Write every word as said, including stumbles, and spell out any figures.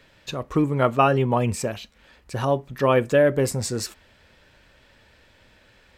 to improving our value mindset to help drive their businesses.